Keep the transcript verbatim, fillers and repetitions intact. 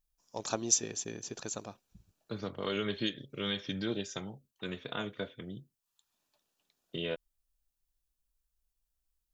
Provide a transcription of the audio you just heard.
Entre amis, c'est c'est- c'est très sympa. Ah, sympa. Ouais, j'en ai fait, j'en ai fait deux récemment. J'en ai fait un avec la famille et